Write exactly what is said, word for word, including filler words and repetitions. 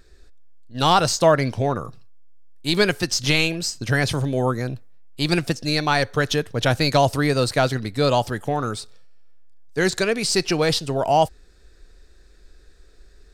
not a starting corner. Even if it's James, the transfer from Oregon, even if it's Nehemiah Pritchett, which I think all three of those guys are going to be good, all three corners, there's going to be situations where all